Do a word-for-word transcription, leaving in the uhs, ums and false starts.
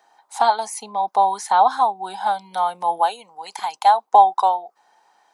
法律事務部稍後會向內務委員會提交報告